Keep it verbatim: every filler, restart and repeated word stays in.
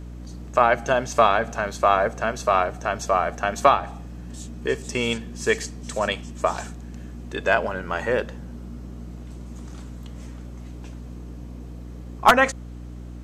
five times five times five times five times five times five. fifteen, six, twenty-five. Did that one in my head. Our next